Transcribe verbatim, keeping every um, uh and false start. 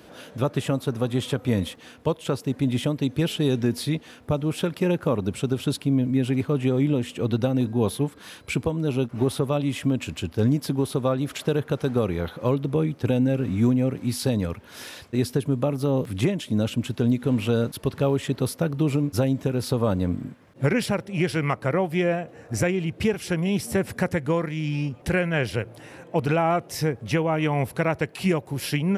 dwa tysiące dwudziesty piąty. Podczas tej pięćdziesiątej pierwszej edycji padły wszelkie rekordy. Przede wszystkim jeżeli chodzi o ilość oddanych głosów. Przypomnę, że głosowaliśmy, czy czytelnicy głosowali w czterech kategoriach. Old boy, trener, junior i senior. Jesteśmy bardzo wdzięczni naszym czytelnikom, że spotkało się to z tak dużym zainteresowaniem. Ryszard i Jerzy Makarowie zajęli pierwsze miejsce w kategorii trenerzy. Od lat działają w Karate Kyokushin,